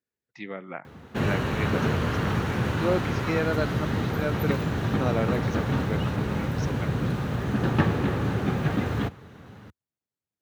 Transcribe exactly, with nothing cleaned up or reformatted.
activa la la Yo quisiera darle una oportunidad, pero no, la verdad que esa película no me gusta tanto.